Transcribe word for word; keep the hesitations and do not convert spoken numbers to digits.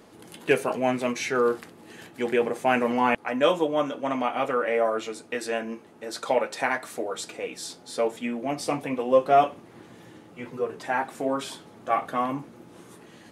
different ones I'm sure you'll be able to find online. I know the one that one of my other A Rs is, is in is called a Tac Force case. So if you want something to look up, you can go to tac force dot com.